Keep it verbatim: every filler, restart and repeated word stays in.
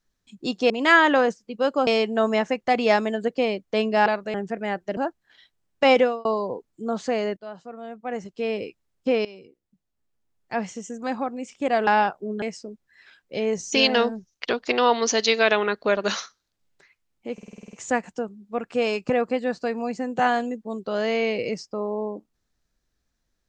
y que terminal o este tipo de cosas eh, no me afectaría a menos de que tenga hablar de una enfermedad, ¿verdad? Pero no sé, de todas formas me parece que, que a veces es mejor ni siquiera hablar una de eso. Es Sí, no, eh, creo que no vamos a llegar a un acuerdo. exacto, porque creo que yo estoy muy sentada en mi punto de esto.